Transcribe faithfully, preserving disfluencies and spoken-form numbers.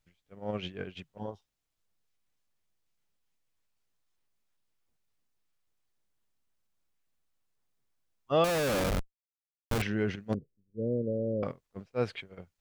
Justement, j'y j'y pense. Ah, ouais, euh, je, lui je lui demande si bien, là, comme ça, parce que